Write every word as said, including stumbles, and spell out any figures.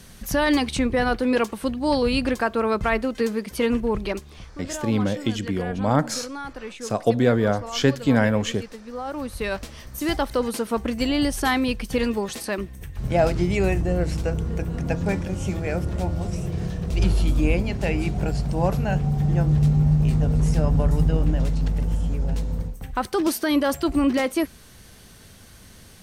Специально к чемпионату мира по футболу, игры которого пройдут и в Екатеринбурге. Extreme эйч би о Max sa objavia všetky najnovšie. Цвет автобусов определили сами екатеринбуржцы. Я удивилась даже, что такой красивый автобус. И сиденье-то, и просторно в нем, и все оборудовано очень красиво. Автобус станет доступным для тех,